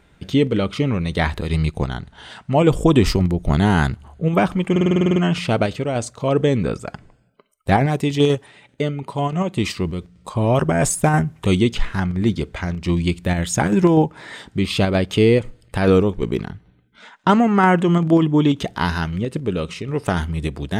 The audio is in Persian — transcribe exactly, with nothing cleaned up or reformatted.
کی بلاک چین رو نگهداری میکنن مال خودشون بکنن، اون وقت میتونن شبکه رو از کار بندازن. در نتیجه امکاناتش رو به کار بستن تا یک حمله پنجاه و یک درصد رو به شبکه تدارک ببینن. اما مردم بلبلی که اهمیت بلاک چین رو فهمیده بودن